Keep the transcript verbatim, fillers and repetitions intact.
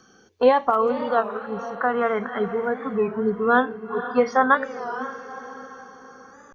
Ea Pauldurako fisikariaren aipu batzuk gehitzen ditudan wikiesanak.